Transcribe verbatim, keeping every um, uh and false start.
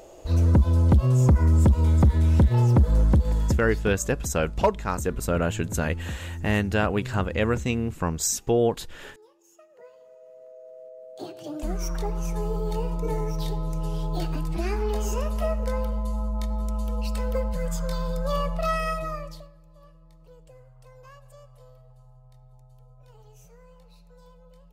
Very first episode, podcast episode I should say, and uh, we cover everything from sport